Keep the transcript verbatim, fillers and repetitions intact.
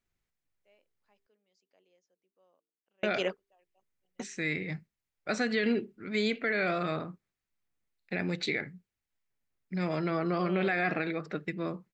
High School Musical y eso, tipo, re Ah, quiero escuchar canciones. sí. O sea, yo n- vi, pero era muy chica. No, no, no, no le Ah, agarra el gusto, tipo.